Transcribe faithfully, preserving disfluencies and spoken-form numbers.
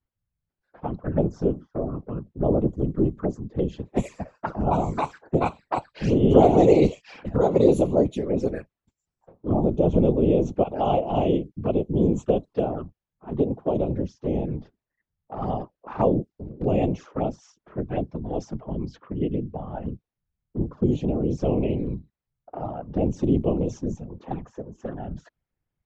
comprehensive uh, relatively brief presentation. um, the, brevity, brevity is a virtue, isn't it? Well, it definitely is, but I, I but it means that uh, I didn't quite understand uh, how land trusts prevent the loss of homes created by inclusionary zoning, uh, density bonuses, and tax incentives.